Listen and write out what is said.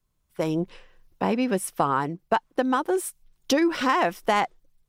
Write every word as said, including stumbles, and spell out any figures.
thing. Baby was fine. But the mothers do have that